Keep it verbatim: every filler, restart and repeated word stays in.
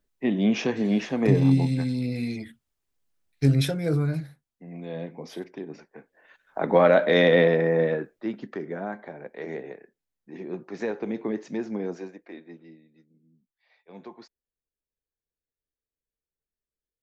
Relincha, relincha mesmo, cara. E relincha mesmo, né? É, com certeza, cara. Agora, é, tem que pegar, cara. É, eu, pois é, eu também cometo esse mesmo erro, às vezes de, pe- de- de- de- eu não tô